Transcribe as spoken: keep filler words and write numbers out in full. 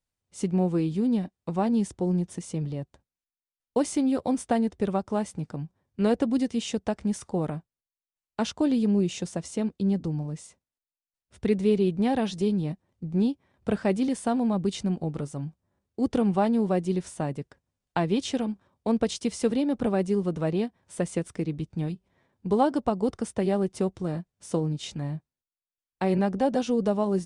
седьмого июня Ване исполнится семь лет. Осенью он станет первоклассником, но это будет еще так не скоро. О школе ему еще совсем и не думалось. В преддверии дня рождения дни проходили самым обычным образом. Утром Ваню уводили в садик, а вечером он почти все время проводил во дворе с соседской ребятней, благо погодка стояла теплая, солнечная. А иногда даже удавалось